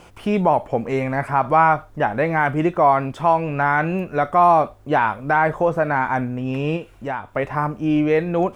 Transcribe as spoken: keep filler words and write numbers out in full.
พี่บอกผมเองนะครับว่าอยากได้งานพิธีกรช่องนั้นแล้วก็อยากได้โฆษณาอันนี้อยากไปทำอีเวนต์นู้น